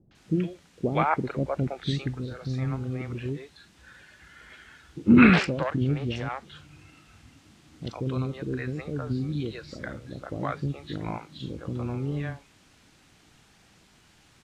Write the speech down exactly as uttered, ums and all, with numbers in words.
do quatro, quatro ponto cinco, zero a cem, eu não me lembro direito. Torque imediato. Autonomia trezentas milhas, cara, dá quase quinhentos quilômetros de autonomia.